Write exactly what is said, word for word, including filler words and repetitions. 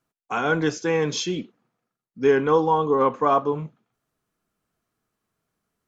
I understand sheep. They're no longer a problem.